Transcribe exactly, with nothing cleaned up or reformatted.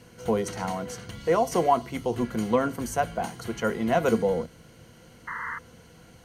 poised talents. They also want people who can learn from setbacks, which are inevitable.